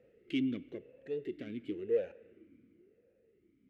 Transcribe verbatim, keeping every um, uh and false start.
กินกับกับเรื่องจิตใจนี่เกี่ยวกันด้วย